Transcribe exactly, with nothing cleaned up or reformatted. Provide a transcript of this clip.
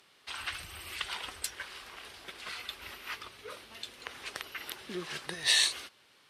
Look at this.